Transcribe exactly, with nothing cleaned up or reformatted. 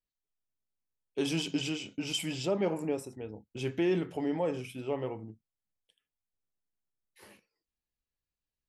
Et je, je, je, je suis jamais revenu à cette maison. J'ai payé le premier mois et je suis jamais revenu.